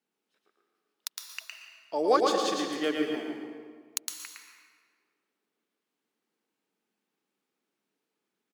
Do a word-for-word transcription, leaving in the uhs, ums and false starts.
Ọwọ́ kyekyerefie bi ho.